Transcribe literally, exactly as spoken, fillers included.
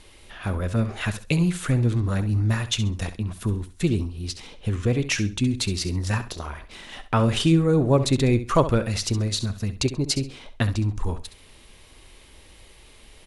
However, have any friend of mine imagined that in fulfilling his hereditary duties in that line, our hero wanted a proper estimation of their dignity and importance?